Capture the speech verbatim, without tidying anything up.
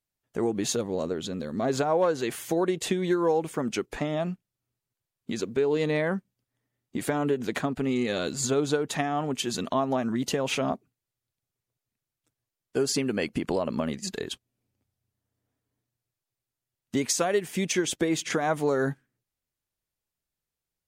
There will be several others in there. Maezawa is a forty-two-year-old from Japan. He's a billionaire. He founded the company uh, ZoZoTown, which is an online retail shop. Those seem to make people a lot of money these days. The excited future space traveler